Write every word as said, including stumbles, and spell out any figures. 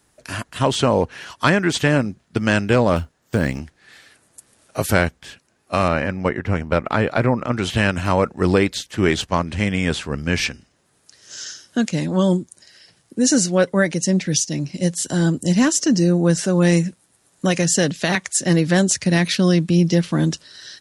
How so? I understand the Mandela thing effect uh, and what you're talking about. I, I don't understand how it relates to a spontaneous remission. Okay, well, this is what where it gets interesting. It's um, it has to do with the way, like I said, facts and events could actually be different